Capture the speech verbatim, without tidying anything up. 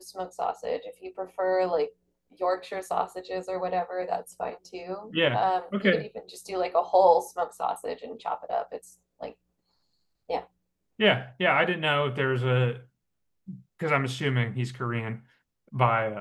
smoked sausage. If you prefer like Yorkshire sausages or whatever, that's fine too. Yeah. Um, okay. You could even just do like a whole smoked sausage and chop it up. It's like, yeah. Yeah. Yeah. I didn't know if there's a, because I'm assuming he's Korean by